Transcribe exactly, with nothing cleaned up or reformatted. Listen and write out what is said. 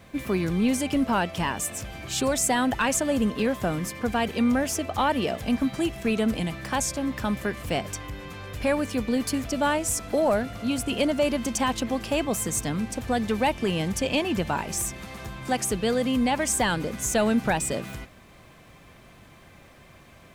For your music and podcasts, Shure Sound Isolating Earphones provide immersive audio and complete freedom in a custom comfort fit. Pair with your Bluetooth device or use the innovative detachable cable system to plug directly into any device. Flexibility never sounded so impressive.